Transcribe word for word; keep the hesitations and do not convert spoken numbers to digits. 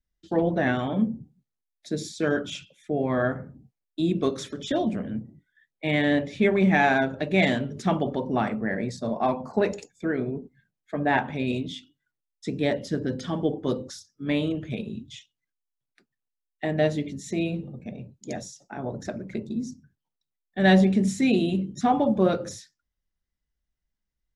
scroll down to search for eBooks for children. And here we have, again, the Tumble Book Library. So I'll click through from that page to get to the Tumble Books main page. And as you can see, okay, yes, I will accept the cookies. And as you can see, Tumble Books